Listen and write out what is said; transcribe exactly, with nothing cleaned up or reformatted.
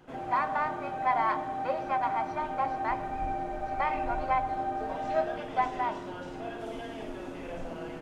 さんばん線から電車が発車いたします。閉まる扉にお気をつけください。